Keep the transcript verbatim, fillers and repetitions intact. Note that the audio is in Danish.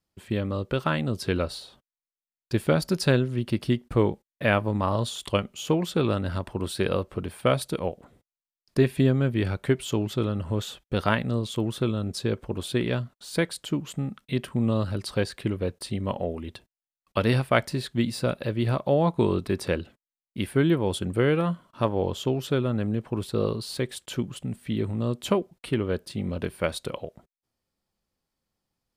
firmaet beregnet til os. Det første tal, vi kan kigge på, er hvor meget strøm solcellerne har produceret på det første år. Det firma, vi har købt solcellerne hos, beregnede solcellerne til at producere seks tusind et hundrede og halvtreds kilowatt-timer årligt. Og det har faktisk vist sig, at vi har overgået det tal. Ifølge vores inverter har vores solceller nemlig produceret seks tusind fire hundrede og to kilowatt-timer det første år.